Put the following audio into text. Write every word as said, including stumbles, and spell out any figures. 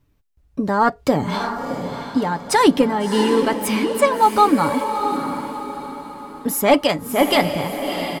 だって、やっちゃいけない理由が全然わかんない。世間世間って。